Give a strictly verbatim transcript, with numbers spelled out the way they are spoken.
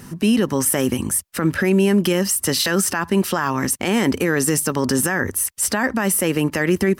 Beatable savings. From premium gifts to show-stopping flowers and irresistible desserts. Start by saving thirty-three